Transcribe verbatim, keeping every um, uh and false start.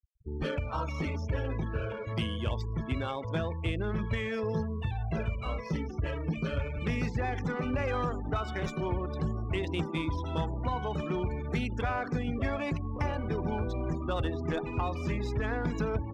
De assistenten. Die jast die naald wel in een wiel. De assistenten. Die zegt er nee hoor, dat is geen spoed. Is niet vies van plat of vloed. Wie draagt een jurk en de hoed? Dat is de assistente.